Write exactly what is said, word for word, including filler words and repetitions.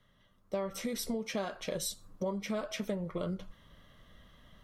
There are two small churches, one Church of England